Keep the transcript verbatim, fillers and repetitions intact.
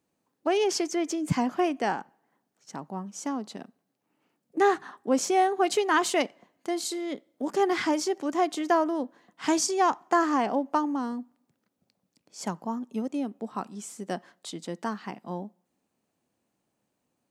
我也是最近才会的。小光笑着。那我先回去拿水，但是我可能还是不太知道路，还是要大海鸥帮忙。小光有点不好意思的指着大海鸥。